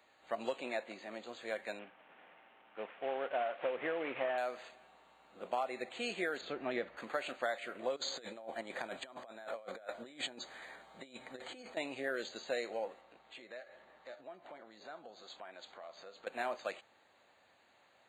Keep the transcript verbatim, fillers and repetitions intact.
from looking at these images. See if I can go forward. Uh, so here we have the body. The key here is certainly you have compression fracture, low signal, and you kind of jump on that, oh, I've got lesions. The, the key thing here is to say, well, gee, that at one point resembles a spinous process, but now it's like